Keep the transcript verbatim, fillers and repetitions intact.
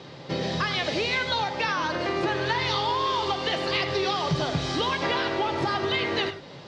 I am here, Lord God, to lay all of this at the altar. Lord God, once I lay this